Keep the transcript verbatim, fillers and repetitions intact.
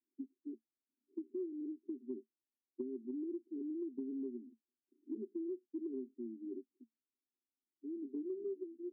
Kötü yanları çözmek. Yani bunları kendine belirledim. Bir sonraki bir öğretmen diyoruz. Yani belirledim.